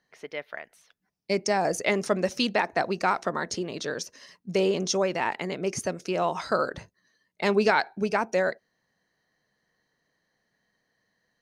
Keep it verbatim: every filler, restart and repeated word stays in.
makes a difference. It does. And from the feedback that we got from our teenagers, they enjoy that and it makes them feel heard. And we got, we got their